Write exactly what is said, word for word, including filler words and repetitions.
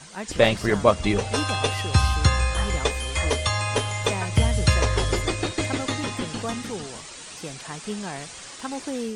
Bang for your buck deal. 医疗设施、医疗服务，在家里生孩子，他们会更关注我；检查婴儿，他们会